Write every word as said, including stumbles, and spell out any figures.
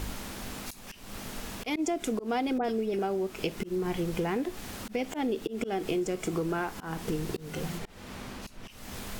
En jatugo mane maluye mawuok e piny mar England? Bethany England en jatugo ma a piny England.